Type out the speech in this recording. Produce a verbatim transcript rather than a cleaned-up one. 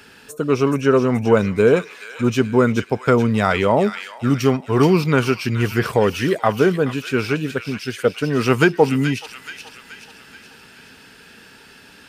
z tego, że ludzie robią błędy, ludzie błędy popełniają, ludziom różne rzeczy nie wychodzi, a wy będziecie żyli w takim przeświadczeniu, że wy powinniście